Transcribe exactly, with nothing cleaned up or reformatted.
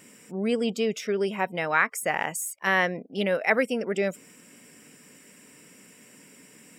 really do truly have no access. Um, you know, everything that we're doing